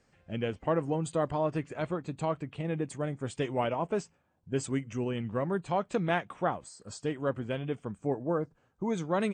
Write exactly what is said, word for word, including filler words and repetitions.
And as part of Lone Star Politics' effort to talk to candidates running for statewide office, this week Julian Grummer talked to Matt Krause, a state representative from Fort Worth, who is running